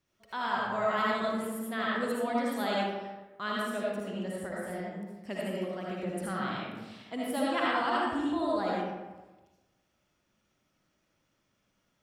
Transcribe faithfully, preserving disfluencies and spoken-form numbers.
Uh, or I don't know, this is not, it was more just like, I'm stoked to meet this person because they look like a good time. And so, yeah, a lot of people, like,